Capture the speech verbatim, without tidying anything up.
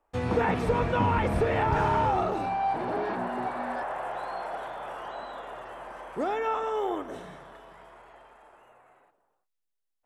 Make some noise here! Right on!